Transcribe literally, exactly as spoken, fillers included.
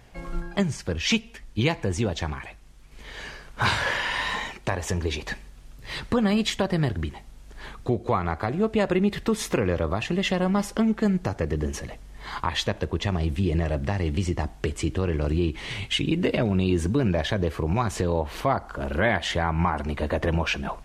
În sfârșit, iată ziua cea mare. ah, Tare sunt îngrijit. Până aici toate merg bine. Cucoana Calliope a primit tustrăle răvașele și a rămas încântată de dânsele. Așteaptă cu cea mai vie nerăbdare vizita pețitorilor ei și ideea unei izbânde așa de frumoase o fac rea și amarnică către moșul meu.